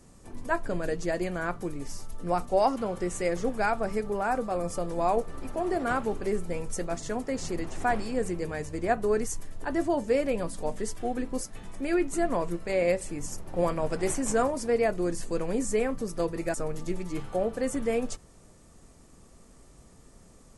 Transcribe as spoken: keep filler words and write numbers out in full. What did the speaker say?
da Câmara de Arenápolis. No acórdão, o T C E julgava regular o balanço anual e condenava o presidente Sebastião Teixeira de Farias e demais vereadores a devolverem aos cofres públicos mil e dezenove U P Fs. Com a nova decisão, os vereadores foram isentos da obrigação de dividir com o presidente